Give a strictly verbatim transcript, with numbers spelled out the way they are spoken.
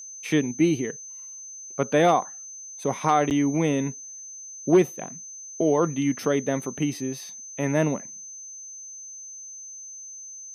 shouldn't be here, but they are. So how do you win with them? Or do you trade them for pieces and then win?